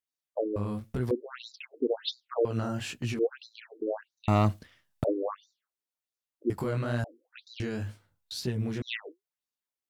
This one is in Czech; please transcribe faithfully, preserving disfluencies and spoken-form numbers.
Prvo náš život a děkujeme, že si můžeme